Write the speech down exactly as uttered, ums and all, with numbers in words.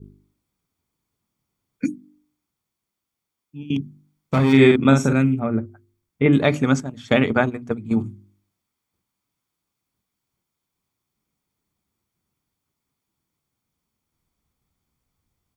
إمم. طيب مثلًا هاقول لك، إيه الأكل مثلًا الشرقي بقى اللي أنت بتجيبه؟